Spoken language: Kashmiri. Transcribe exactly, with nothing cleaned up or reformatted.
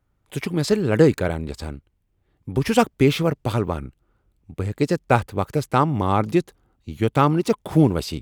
ژٕ چھُکھ مےٚ سۭتۍ لڑٲے کرٕنۍ یژھان! بہٕ چھُس اکھ پیشور پہلوان! بہٕ ہیکے ژےٚ تتھ وقتس تام مار دِتھ یوٚتام نہٕ ژےٚ خون وسی۔